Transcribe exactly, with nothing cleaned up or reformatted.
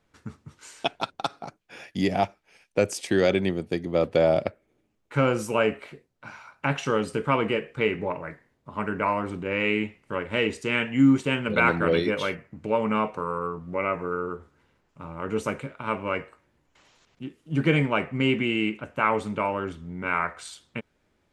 Yeah, that's true. I didn't even think about that. Because like extras, they probably get paid what, like a hundred dollars a day for like, hey, stand you stand in the Minimum background and get wage. like blown up or whatever, uh, or just like have like y- you're getting like maybe a thousand dollars max